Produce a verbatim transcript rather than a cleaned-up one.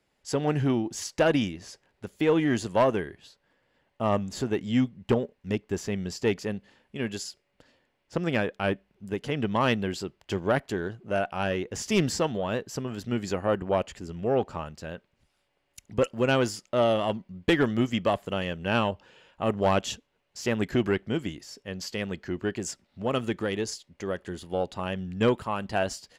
someone who studies the failures of others um, so that you don't make the same mistakes. And, you know, just something I, I that came to mind, there's a director that I esteem somewhat. Some of his movies are hard to watch because of moral content. But when I was uh, a bigger movie buff than I am now, I would watch Stanley Kubrick movies. And Stanley Kubrick is one of the greatest directors of all time. No contest.